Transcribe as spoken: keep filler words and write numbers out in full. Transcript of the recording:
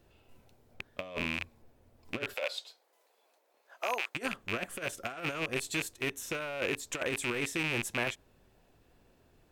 Um, Wreckfest. Oh yeah, Wreckfest. I don't know. It's just it's uh it's it's racing and smash.